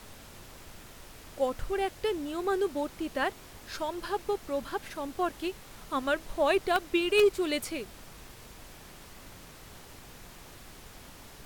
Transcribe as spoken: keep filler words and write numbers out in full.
কঠোর একটা নিয়মানুবর্তিতার সম্ভাব্য প্রভাব সম্পর্কে আমার ভয়টা বেড়েই চলেছে।